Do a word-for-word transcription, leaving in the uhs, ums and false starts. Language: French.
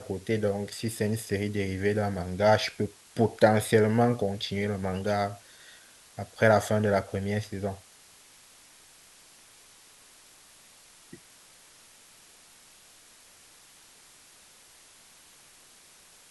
côté. Donc si c'est une série dérivée d'un manga, je peux potentiellement continuer le manga après la fin de la première saison.